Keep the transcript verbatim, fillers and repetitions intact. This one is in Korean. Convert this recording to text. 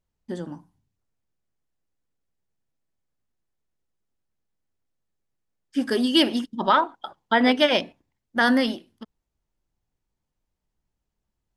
되잖아. 그러니까 이게, 이게 봐봐. 만약에 나는 이-